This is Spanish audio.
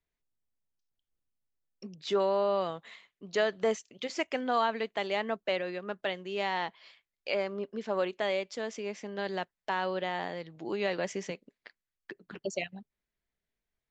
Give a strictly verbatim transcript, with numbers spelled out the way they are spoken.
Yo, yo, des- yo sé que no hablo italiano, pero yo me aprendía, eh, mi, mi favorita de hecho sigue siendo la Paura del Bullo, algo así se, creo que se llama.